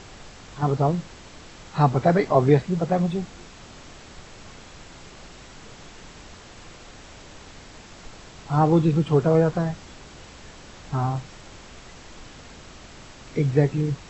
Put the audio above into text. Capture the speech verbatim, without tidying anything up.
हाँ बताओ। हाँ पता है भाई, ऑब्वियसली पता है मुझे। हाँ वो जिसमें छोटा हो जाता है। हाँ एग्जैक्टली exactly.